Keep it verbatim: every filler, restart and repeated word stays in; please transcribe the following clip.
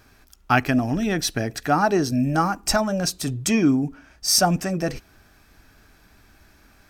I can only expect God is not telling us to do something that